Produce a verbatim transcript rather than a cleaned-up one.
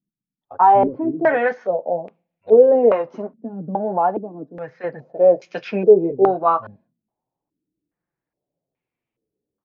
아 아예 진짜 삭제를 했어. 어. 원래 진짜 너무 많이 봐 가지고 에스엔에스를 진짜 중독이고 막 어.